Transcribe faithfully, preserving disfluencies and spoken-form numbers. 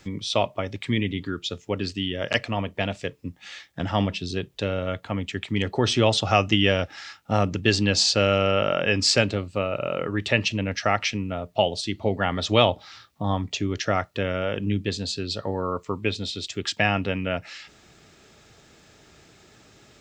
sought by the community groups of what is the uh, economic benefit and, and how much is it uh, coming to your community. Of course, you also have the uh, uh, the business uh, incentive uh, retention and attraction uh, policy program as well um, to attract uh, new businesses or for businesses to expand. And uh,